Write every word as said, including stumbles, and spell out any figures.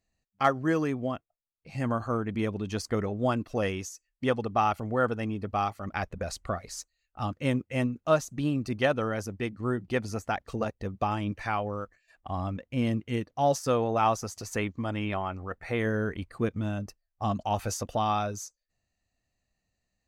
I really want him or her to be able to just go to one place, be able to buy from wherever they need to buy from at the best price. Um, and, and us being together as a big group gives us that collective buying power. Um, and it also allows us to save money on repair, equipment, um, office supplies.